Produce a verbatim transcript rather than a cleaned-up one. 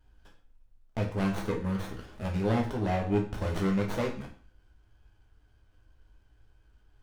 I glanced at Mercer, and he laughed aloud with pleasure and excitement.